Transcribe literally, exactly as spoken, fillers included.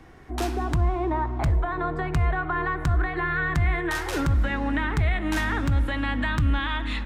Cosa buena, esta noche quiero bailar sobre la arena. No sé una ajena, no sé nada más.